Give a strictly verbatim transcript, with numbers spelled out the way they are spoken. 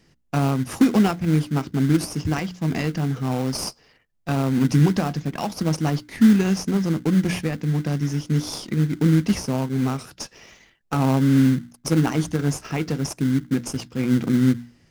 ähm, früh unabhängig macht, man löst sich leicht vom Elternhaus. Ähm, und die Mutter hatte vielleicht auch so was leicht Kühles, ne? So eine unbeschwerte Mutter, die sich nicht irgendwie unnötig Sorgen macht, ähm, so ein leichteres, heiteres Gemüt mit sich bringt. Und